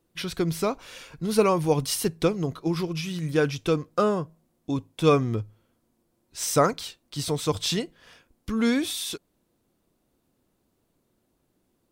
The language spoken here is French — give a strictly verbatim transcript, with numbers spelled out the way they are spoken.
chose comme ça. Nous allons avoir dix-sept tomes. Donc aujourd'hui, il y a du tome un au tome cinq qui sont sortis. Plus